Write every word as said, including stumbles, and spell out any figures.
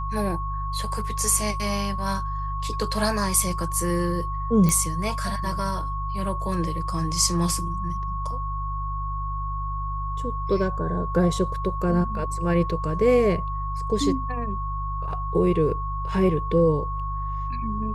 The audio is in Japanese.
もう植物性はきっと取らない生活うん。ですよね。体が喜んでる感じしますもんね。なんか。ちょっとだから外食とかなんか集まりとかで少しうん。あオイル入るとうん。